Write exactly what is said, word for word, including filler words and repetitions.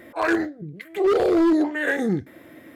I'm drowning!